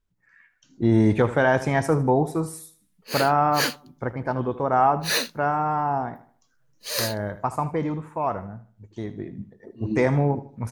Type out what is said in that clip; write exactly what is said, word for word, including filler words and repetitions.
e que oferecem essas bolsas para para quem está no doutorado, para é, passar um período fora, né? Porque o termo, não